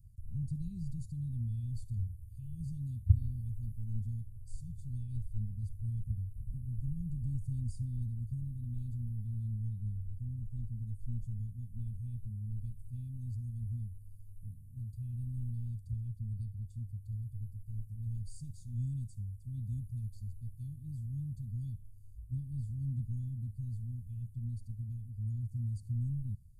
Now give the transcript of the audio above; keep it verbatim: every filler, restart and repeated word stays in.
And today's just another milestone. Housing up here, I think, will inject such life into this property that we're going to do things here that we can't even imagine we're doing right now. We can't even think into the future about what might happen when we've got families living here. And Todd Enlow and I have talked, and the deputy chief have talked about the fact that we have six units here, three duplexes, but there is room to grow. There is room to grow because we're optimistic about growth in this community.